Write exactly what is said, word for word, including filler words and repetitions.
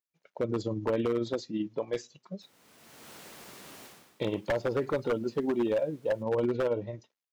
cuando son vuelos así domésticos, eh, pasas el control de seguridad y ya no vuelves a ver gente.